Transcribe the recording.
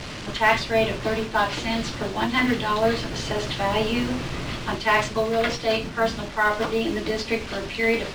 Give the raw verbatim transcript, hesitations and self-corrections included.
a tax rate of thirty-five cents per one hundred dollars of assessed value on taxable real estate and personal property in the district for a period of